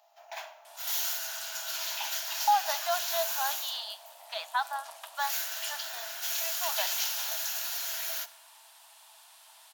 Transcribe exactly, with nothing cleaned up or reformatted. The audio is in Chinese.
或者就是可以给他们分，就是居住的地点。